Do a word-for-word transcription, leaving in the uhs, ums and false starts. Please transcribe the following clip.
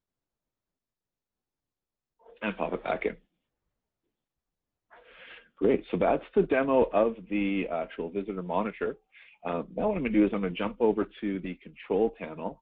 and pop it back in. Great, so that's the demo of the actual visitor monitor. Um, now what I'm going to do is I'm going to jump over to the control panel,